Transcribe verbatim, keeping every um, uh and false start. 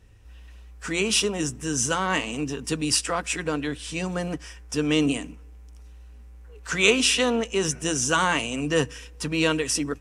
Creation is designed to be structured under human dominion. Creation is designed to be under, see,